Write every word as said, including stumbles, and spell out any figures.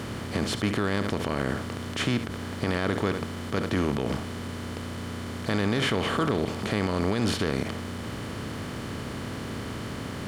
and speaker amplifier, cheap, inadequate, but doable. An initial hurdle came on Wednesday.